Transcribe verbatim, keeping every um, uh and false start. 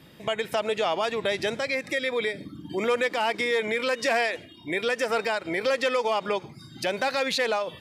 पाटिल साहब ने जो आवाज़ उठाई जनता के हित के लिए बोलिए। उन लोगों ने कहा कि ये निर्लज्ज है, निर्लज्ज सरकार, निर्लज्ज लोग हो आप लोग, जनता का विषय लाओ।